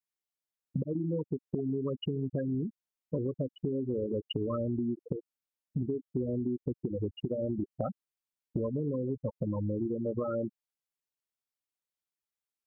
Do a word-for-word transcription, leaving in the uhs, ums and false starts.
balina okukuumibwa kyenkanyi obutakyebeera kiwandiiko ng'ekiwandiiko kino bwe kirambika wamu n'obutakoma muliro mu bantu.